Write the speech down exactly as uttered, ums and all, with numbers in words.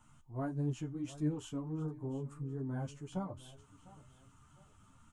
Why then should we steal silver or gold from your master's house?